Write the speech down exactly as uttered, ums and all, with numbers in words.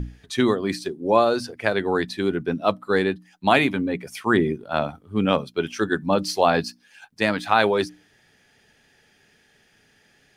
two, or at least it was a category two. It had been upgraded, might even make a three. Uh, who knows? But it triggered mudslides, damaged highways.